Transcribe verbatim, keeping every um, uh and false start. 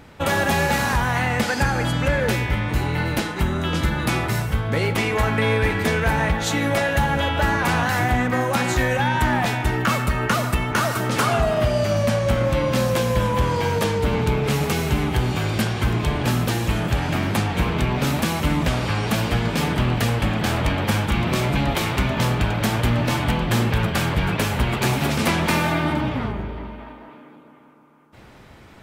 But now it's blue. Maybe one day we could write you a lullaby, but what should I?